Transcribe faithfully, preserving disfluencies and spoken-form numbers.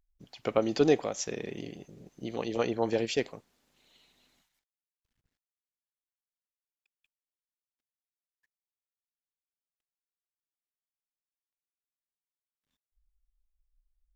Tu peux pas mitonner, quoi. C'est, ils, ils vont, ils vont, ils vont vérifier, quoi.